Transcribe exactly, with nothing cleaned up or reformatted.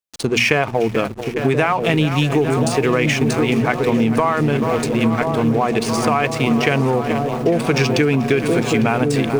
to the shareholder without any legal consideration to the impact on the environment or to the impact on wider society in general, or for just doing good for humanity.